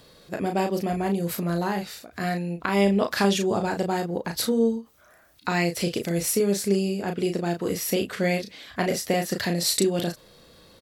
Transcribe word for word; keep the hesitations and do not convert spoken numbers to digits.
That my Bible is my manual for my life, and I am not casual about the Bible at all. I take it very seriously. I believe the Bible is sacred and it's there to kind of steward us.